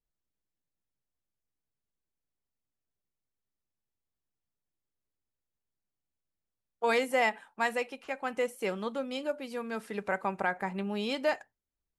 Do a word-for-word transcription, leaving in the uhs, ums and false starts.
Pois é, mas aí o que que aconteceu? No domingo eu pedi o meu filho para comprar carne moída.